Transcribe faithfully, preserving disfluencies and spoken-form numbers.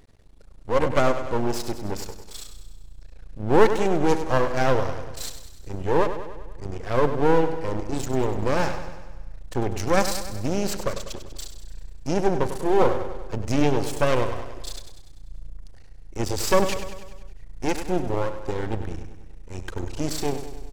What about ballistic missiles? Working with our allies in Europe, in the Arab world, and Israel now to address these questions, even before a deal is finalized, is essential if we want there to be a cohesive